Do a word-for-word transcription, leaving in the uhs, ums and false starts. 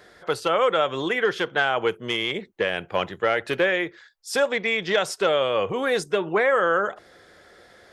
Episode of Leadership Now with me, Dan Pontefract. Today, Sylvie Di Giusto, who is the wearer